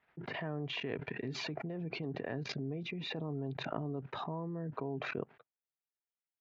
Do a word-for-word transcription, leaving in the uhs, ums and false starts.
Township is significant as a major settlement on the Palmer Goldfield.